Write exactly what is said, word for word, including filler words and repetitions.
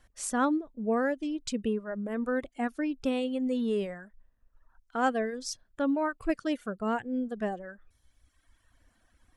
some worthy to be remembered every day in the year, others the more quickly forgotten the better.